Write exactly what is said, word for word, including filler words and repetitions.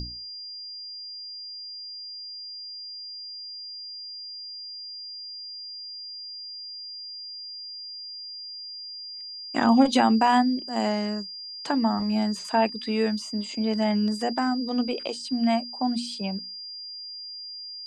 Ya hocam ben eee, tamam yani saygı duyuyorum sizin düşüncelerinize. Ben bunu bir eşimle konuşayım.